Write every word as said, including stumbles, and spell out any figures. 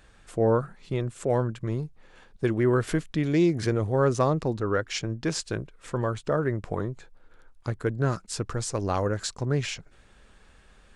for he informed me that we were fifty leagues in a horizontal direction distant from our starting point, I could not suppress a loud exclamation.